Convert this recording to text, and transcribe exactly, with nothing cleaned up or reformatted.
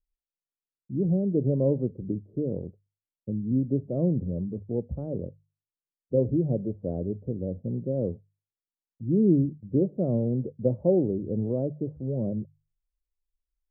You handed him over to be killed, and you disowned him before Pilate, though he had decided to let him go. You disowned the holy and righteous one